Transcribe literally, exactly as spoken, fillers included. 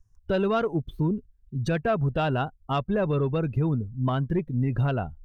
तलवार उपसून जटाभुताला आपल्याबरोबर घेऊन मांत्रिक निघाला.